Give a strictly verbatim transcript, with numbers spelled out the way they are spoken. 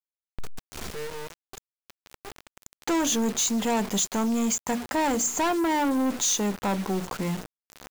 Тоже очень рада, что у меня есть такая самая лучшая по букве.